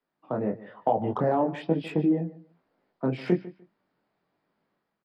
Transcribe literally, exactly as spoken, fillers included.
Hani ablukaya almışlar içeriye. Hani şu